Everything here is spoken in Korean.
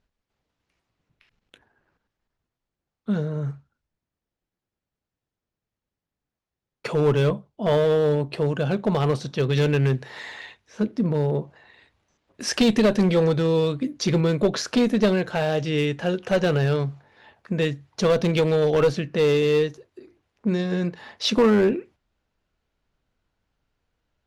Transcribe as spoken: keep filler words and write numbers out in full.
예. 겨울에요? 어, 겨울에 할 거 많았었죠. 그전에는, 서- 뭐, 스케이트 같은 경우도 지금은 꼭 스케이트장을 가야지 타, 타잖아요. 근데 저 같은 경우 어렸을 때는 시골